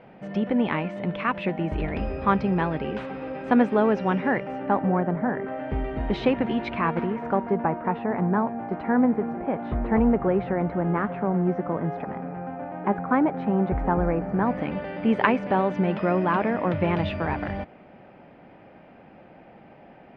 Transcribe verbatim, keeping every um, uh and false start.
deep in the ice and captured these eerie, haunting melodies. Some as low as one hertz felt more than heard. The shape of each cavity, sculpted by pressure and melt, determines its pitch, turning the glacier into a natural musical instrument. As climate change accelerates melting, these ice bells may grow louder or vanish forever.